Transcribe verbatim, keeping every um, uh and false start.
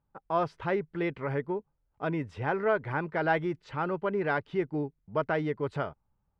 अस्थायी प्लेट रहेको अनि झ्याल र घामका लागि छानो पनि राखिएको बताइएको छ।